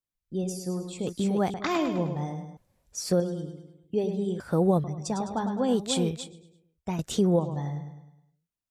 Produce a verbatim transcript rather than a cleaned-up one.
耶稣却因为爱我们，所以愿意和我们交换位置，代替我们。